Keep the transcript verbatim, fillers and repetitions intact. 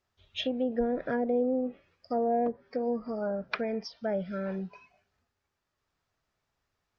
She began adding color to her prints by hand.